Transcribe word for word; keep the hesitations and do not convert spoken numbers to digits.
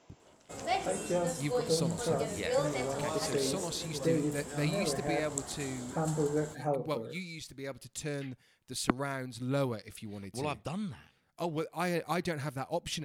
You've got Sonos, yeah. Okay, so Sonos used to, they, they used to be able to, well, you used to be able to turn the surrounds lower if you wanted to. Well, I've done that. Oh, well, I I don't have that option